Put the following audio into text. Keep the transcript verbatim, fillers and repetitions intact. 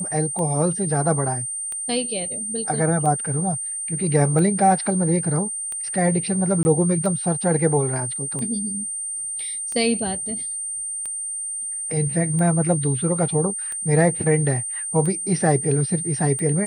Alcohol से ज्यादा बड़ा है, सही कह रहे हो, बिल्कुल। अगर मैं बात करूँ ना. क्योंकि गैम्बलिंग का आजकल मैं देख रहा हूँ, इसका एडिक्शन मतलब लोगों में एकदम सर चढ़ के बोल रहा है आजकल तो. सही बात है। इनफैक्ट मैं मतलब दूसरों का छोड़ो, मेरा एक फ्रेंड है, वो भी इस आईपीएल में, सिर्फ इस आईपीएल में